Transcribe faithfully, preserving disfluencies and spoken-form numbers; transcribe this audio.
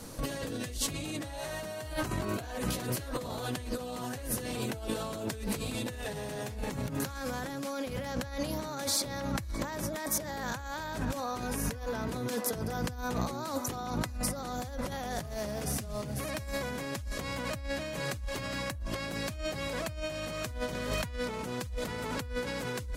قمر منیر بنی هاشم حضرت عباس، دلمو به تو دادم آقا صاحب احساس.